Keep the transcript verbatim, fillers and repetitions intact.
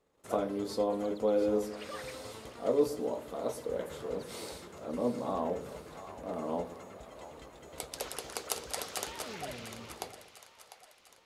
time you saw me play this. I was a lot faster actually. And not now. I don't know.